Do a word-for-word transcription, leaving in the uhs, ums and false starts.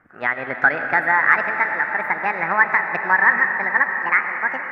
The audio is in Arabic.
يعني للطريق كذا، عارف انت الافكار السلبيه اللي هو انت بتمرنها بالغلط للعقل الباطن.